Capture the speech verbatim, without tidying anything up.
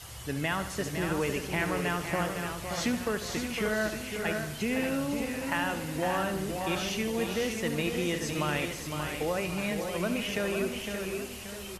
The mount system, the way the camera mounts on, super secure. I do have one issue with this, and maybe it's my boy hands, but let me show you.